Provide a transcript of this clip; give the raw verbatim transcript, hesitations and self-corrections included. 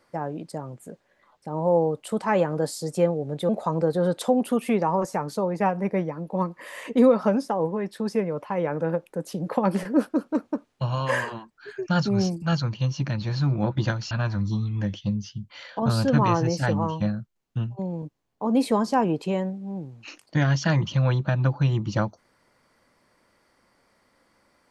下雨这样子。然后出太阳的时间我们就疯狂的就是冲出去，然后享受一下那个阳光，因为很少会出现有太阳的的情况。哦，那种嗯，那种天气感觉是我比较喜欢那种阴阴的天气，哦，呃，是吗？特别是下你喜欢？雨天。嗯，嗯，哦，你喜欢下雨天？嗯，对啊，下雨天我一般都会比较